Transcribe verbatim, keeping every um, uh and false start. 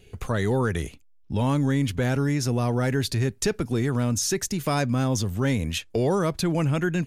Priority. Long-range batteries allow riders to hit typically around sixty-five miles of range or up to one hundred